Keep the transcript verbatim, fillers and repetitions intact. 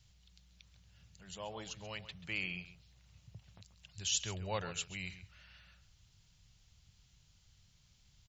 There's always going to be the still waters. We